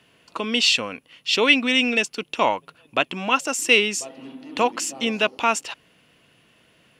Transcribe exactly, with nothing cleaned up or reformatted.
Commission showing willingness to talk, but Mwasa says talks in the past